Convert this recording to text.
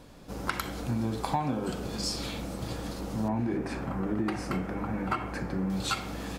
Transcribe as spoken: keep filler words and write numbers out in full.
And the corner is rounded already, so don't have to do much.